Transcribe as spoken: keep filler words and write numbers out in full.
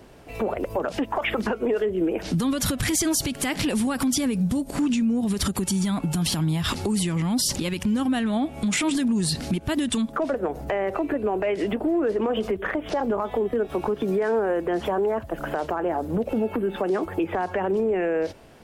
pour elle. Voilà, je crois que je ne peux pas mieux résumer. Dans votre précédent spectacle, vous racontiez avec beaucoup d'humour votre quotidien d'infirmière aux urgences. Et avec Normalement, on change de blouse, mais pas de ton. Complètement. Euh, complètement. Ben, du coup, euh, moi j'étais très fière de raconter notre quotidien euh, d'infirmière parce que ça a parlé à beaucoup, beaucoup de soignants. Et ça a permis... Euh,